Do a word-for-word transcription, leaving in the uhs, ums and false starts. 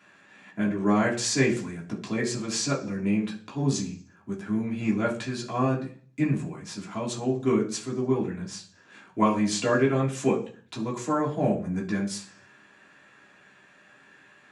and arrived safely at the place of a settler named Posey, with whom he left his odd invoice of household goods for the wilderness, while he started on foot to look for a home in the dense